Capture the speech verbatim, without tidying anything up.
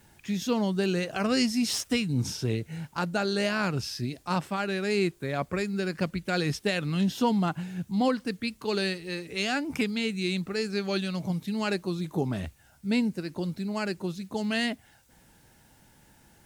ci sono delle resistenze ad allearsi, a fare rete, a prendere capitale esterno. Insomma, molte piccole eh, e anche medie imprese vogliono continuare così com'è, mentre continuare così com'è